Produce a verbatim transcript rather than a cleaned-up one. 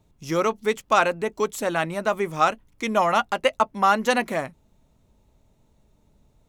Europe ਵਿੱਚ ਭਾਰਤ ਦੇ ਕੁੱਝ ਸੈਲਾਨੀਆਂ ਦਾ ਵਿਵਹਾਰ ਘਿਣਾਉਣਾ ਅਤੇ ਅਪਮਾਨਜਨਕ ਹੈ।